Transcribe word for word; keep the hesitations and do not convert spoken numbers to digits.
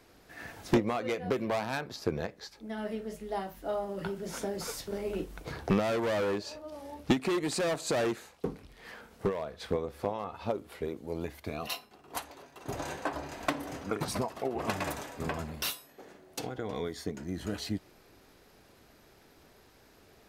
So you might get bitten by a hamster next. No, he was love. Oh, he was so sweet. No worries. You keep yourself safe. Right, well the fire hopefully will lift out. But it's not all oh, blimey. Why do I always think these rescue